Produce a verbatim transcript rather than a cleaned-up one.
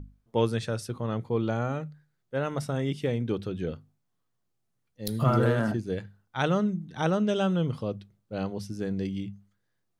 بازنشسته کنم کلا، برم مثلا یکی از این دوتا جا. آره. چیزه الان الان دلم نمیخواد برم واسه زندگی،